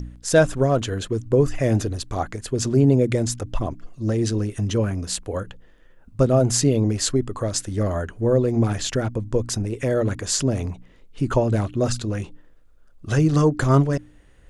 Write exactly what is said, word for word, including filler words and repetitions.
Seth Rogers, with both hands in his pockets, was leaning against the pump, lazily enjoying the sport. But on seeing me sweep across the yard, whirling my strap of books in the air like a sling, he called out lustily, "Lay low, Conway!"